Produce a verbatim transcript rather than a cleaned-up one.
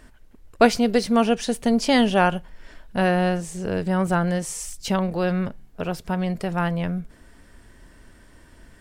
Właśnie być może przez ten ciężar związany z ciągłym rozpamiętywaniem.